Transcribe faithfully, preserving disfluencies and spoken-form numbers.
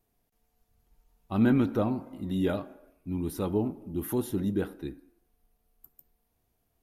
En même temps, il y a, nous le savons, de fausses libertés.